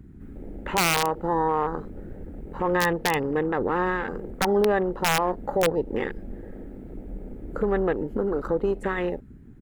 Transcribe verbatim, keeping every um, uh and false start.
พอพอพองานแต่งมันแบบว่าต้องเลื่อนเพราะโควิดเนี่ยคือมันเหมือนมันเหมือนเขาดีใจ